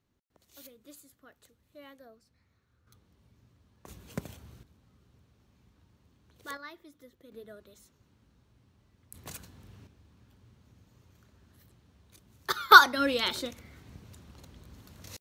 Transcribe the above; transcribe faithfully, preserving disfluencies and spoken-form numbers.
Okay, this is part two. Here I goes. My life is dependent on this. No reaction.